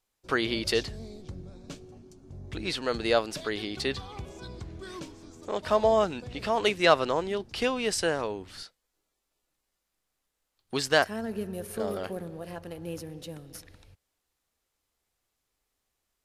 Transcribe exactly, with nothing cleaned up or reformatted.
preheated. Please remember the oven's preheated. Oh, come on. You can't leave the oven on. You'll kill yourselves. Was that... Tyler gave me a full oh, no. report on what happened at Nazer and Jones.